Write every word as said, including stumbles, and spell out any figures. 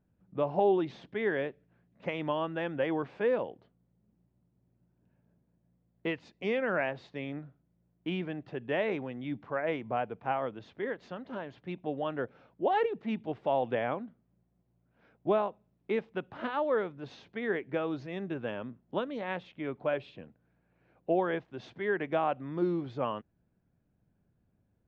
the Holy Spirit came on them. They were filled. It's interesting, even today, when you pray by the power of the Spirit, sometimes people wonder, why do people fall down? Well, if the power of the Spirit goes into them, let me ask you a question. Or if the Spirit of God moves on,